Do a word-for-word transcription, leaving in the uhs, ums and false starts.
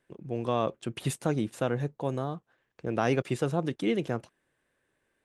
뭔가 좀 비슷하게 입사를 했거나 그냥 나이가 비슷한 사람들끼리는 그냥